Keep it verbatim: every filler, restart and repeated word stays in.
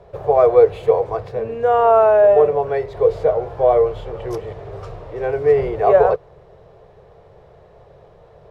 Fireworks shot on my tent. No. One of my mates got set on fire on St George's. You know what I mean? Yeah. I've got a